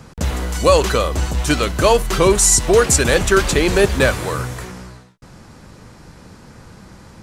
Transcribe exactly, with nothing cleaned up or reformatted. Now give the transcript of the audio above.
Welcome to the Gulf Coast Sports and Entertainment Network.